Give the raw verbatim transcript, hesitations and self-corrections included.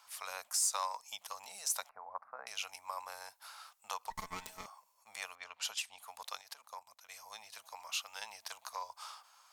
Flexo i to nie jest takie łatwe, jeżeli mamy do pokonania wielu, wielu przeciwników, bo to nie tylko materiały, nie tylko maszyny, nie tylko